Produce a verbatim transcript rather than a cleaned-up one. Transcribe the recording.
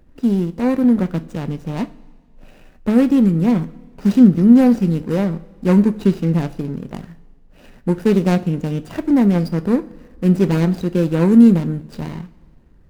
티 떠오르는 것 같지 않으세요? 벌디는요, 구십육 년생이고요. 영국 출신 가수입니다. 목소리가 굉장히 차분하면서도 왠지 마음속에 여운이 남자,